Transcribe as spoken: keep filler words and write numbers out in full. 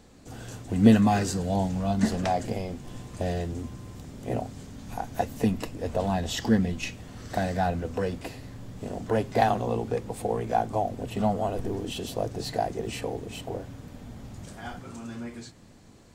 We minimized the long runs in that game, and you know, I, I think at the line of scrimmage, kind of got him to break, you know, break down a little bit before he got going. What you don't want to do is just let this guy get his shoulders square.